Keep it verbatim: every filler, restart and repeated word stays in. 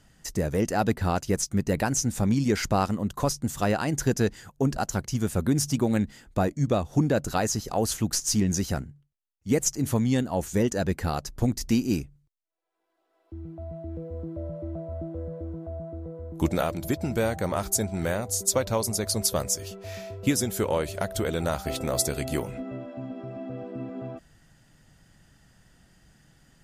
Der Welterbecard jetzt mit der ganzen Familie sparen und kostenfreie Eintritte und attraktive Vergünstigungen bei über hundertdreißig Ausflugszielen sichern. Jetzt informieren auf welterbecard punkt de. Guten Abend Wittenberg am achtzehnten März zweitausendsechsundzwanzig. Hier sind für euch aktuelle Nachrichten aus der Region.